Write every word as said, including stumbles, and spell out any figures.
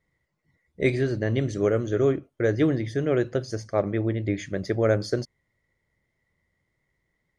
Igduden imezwura amezruy, ula d yiwen deg-sen ur yeṭṭif sdat tɣermiwin i d-ikecmen timura-nsen.